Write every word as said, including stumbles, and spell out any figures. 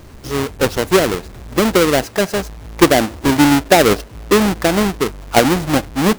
o sociales dentro de las casas quedan limitados únicamente al mismo núcleo